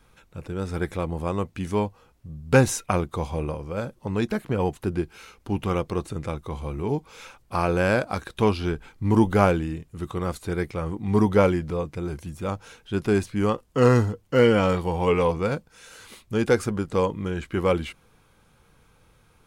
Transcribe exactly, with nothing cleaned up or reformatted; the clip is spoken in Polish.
Natomiast reklamowano piwo bezalkoholowe. Ono i tak miało wtedy półtora procent alkoholu, ale aktorzy mrugali, wykonawcy reklam mrugali do telewidza, że to jest piwo e, e, alkoholowe. No i tak sobie to my śpiewaliśmy.